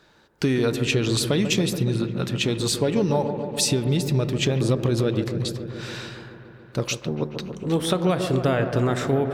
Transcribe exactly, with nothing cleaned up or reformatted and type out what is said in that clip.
Ты отвечаешь за свою часть, они отвечают за свою, но все вместе мы отвечаем за производительность. Так что вот... Ну, согласен, да, это наше общее.